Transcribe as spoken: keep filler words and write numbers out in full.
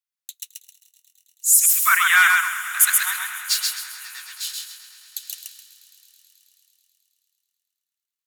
Siffar yaro a tsakanin ciki da namiji.